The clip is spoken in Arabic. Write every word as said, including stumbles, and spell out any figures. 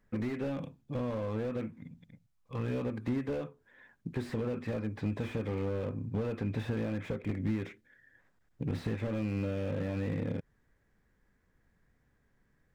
جديدة. اه رياضة رياضة جديدة لسه بدأت يعني تنتشر، بدأت تنتشر يعني بشكل كبير. بس هي فعلا آه، يعني